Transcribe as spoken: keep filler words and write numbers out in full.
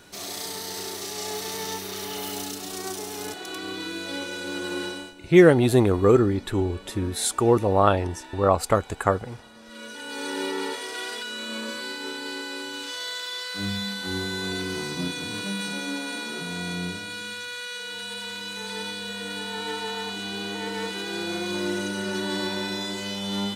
Here I'm using a rotary tool to score the lines where I'll start the carving.